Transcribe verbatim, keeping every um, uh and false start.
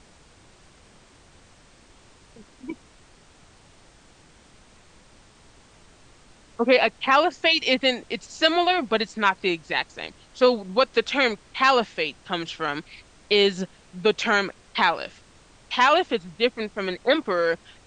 Okay, a caliphate isn't, it's similar, but it's not the exact same. So what the term caliphate comes from is the term caliph. Caliph is different from an emperor